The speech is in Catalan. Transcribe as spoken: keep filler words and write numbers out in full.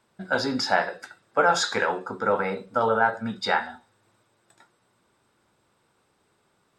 És incert, però es creu que prové de l'edat mitjana.